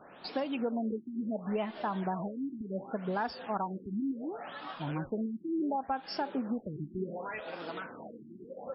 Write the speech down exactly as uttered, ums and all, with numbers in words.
Saya juga mendukung hadiah tambahan pada sebelas orang pemenang yang masing-masing mendapat satu juta rupiah.